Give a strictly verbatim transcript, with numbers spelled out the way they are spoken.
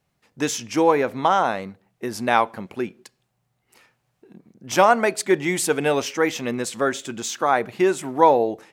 This joy of mine is now complete. John makes good use of an illustration in this verse to describe his role